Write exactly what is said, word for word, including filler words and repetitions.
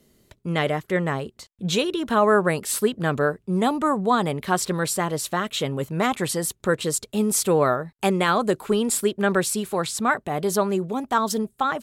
Night after night, J D Power ranks Sleep Number number one in customer satisfaction with mattresses purchased in-store. And now the Queen Sleep Number C four Smart Bed is only one thousand five